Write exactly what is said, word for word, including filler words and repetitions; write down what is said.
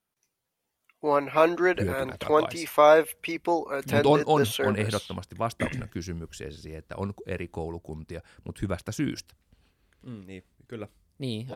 one hundred twenty-five people attended on, on, the service. On ehdottomasti vastauksena kysymykseesi siihen, että on eri koulukuntia, mutta hyvästä syystä. Mm, niin, kyllä. Niin,